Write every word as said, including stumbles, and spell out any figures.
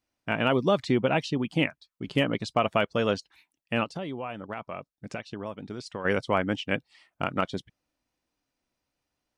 Uh, and I would love to, but actually we can't. We can't make a Spotify playlist. And I'll tell you why in the wrap-up. It's actually relevant to this story. That's why I mention it, uh, not just